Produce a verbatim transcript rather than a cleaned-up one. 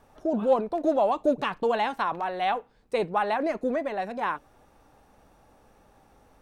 พูดวนก็กูบอกว่ากูกักตัวแล้วสามวันแล้วเจ็ดวันแล้วเนี่ยกูไม่เป็นอะไรสักอย่าง